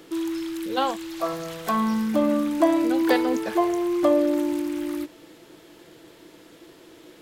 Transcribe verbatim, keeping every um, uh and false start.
No. Nunca, nunca.